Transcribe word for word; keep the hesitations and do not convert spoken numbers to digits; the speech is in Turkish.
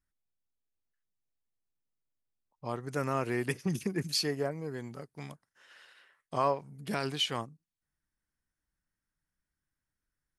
Harbiden ha, R ile ilgili bir şey gelmiyor benim de aklıma. Aa, geldi şu an.